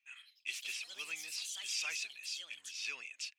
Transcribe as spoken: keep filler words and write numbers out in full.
It's this willingness, decisiveness, and resilience